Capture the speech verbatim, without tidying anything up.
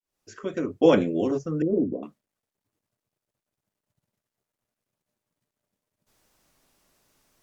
It's quicker at boiling water than the old one.